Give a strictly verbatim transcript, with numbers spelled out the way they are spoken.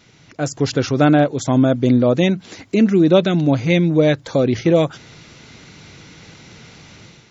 از کشته شدن اسامه بن لادن، این رویداد مهم و تاریخی را